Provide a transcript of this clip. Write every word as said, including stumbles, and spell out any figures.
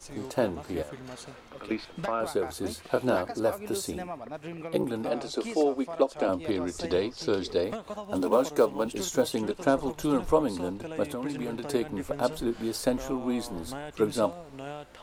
ten p m Police and fire services have now left the scene. England enters a four-week lockdown period today, Thursday, and the Welsh Government is stressing that travel to and from England must only be undertaken for absolutely essential reasons, for example,